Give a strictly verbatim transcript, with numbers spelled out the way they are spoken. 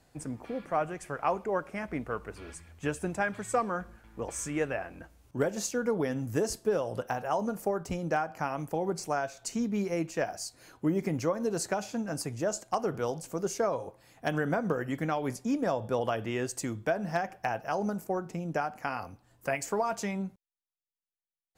Some cool projects for outdoor camping purposes, just in time for summer. We'll see you then. Register to win this build at element fourteen dot com forward slash T B H S, where you can join the discussion and suggest other builds for the show. And remember, you can always email build ideas to ben heck at element fourteen dot com. Thanks for watching.